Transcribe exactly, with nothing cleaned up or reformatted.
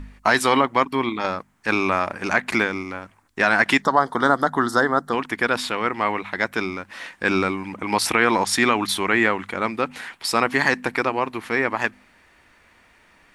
عايز اقول لك برضو ال ال الاكل ال يعني اكيد طبعا كلنا بناكل زي ما انت قلت كده الشاورما والحاجات ال ال المصريه الاصيله والسوريه والكلام ده. بس انا في حته كده برضو فيا بحب